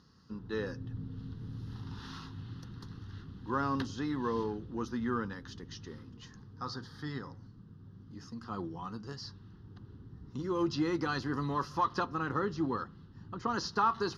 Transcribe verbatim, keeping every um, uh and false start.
Dead. Ground zero was the Urinext exchange. How's it feel? You think I wanted this? You O G A guys are even more fucked up than I'd heard you were. I'm trying to stop this